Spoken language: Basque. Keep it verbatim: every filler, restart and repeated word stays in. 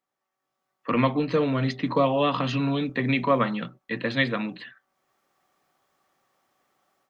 Formakuntza humanistikoagoa jaso nuen teknikoa baino, eta ez naiz damutzen.